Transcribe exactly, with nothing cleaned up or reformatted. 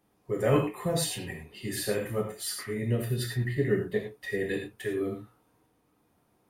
Without questioning, he said what the screen of his computer dictated to him.